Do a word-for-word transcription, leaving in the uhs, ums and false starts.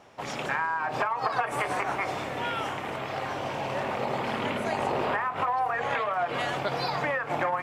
Ah, don't. That's all into a spin going.